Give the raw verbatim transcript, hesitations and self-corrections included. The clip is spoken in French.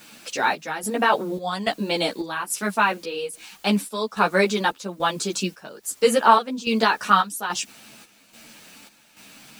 dry. Dries in about one minute, lasts for five days, and full coverage in up to one to two coats. Visit olive and june dot com slash